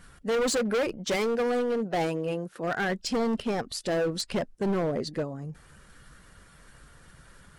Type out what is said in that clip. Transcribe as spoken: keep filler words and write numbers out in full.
There was a great jangling and banging, for our tin camp stoves kept the noise going.